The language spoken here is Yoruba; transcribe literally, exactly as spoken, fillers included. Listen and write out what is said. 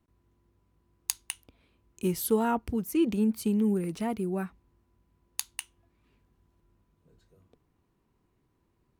Èso ápù tí ìdí ń ti inú rẹ̀ jáde wá.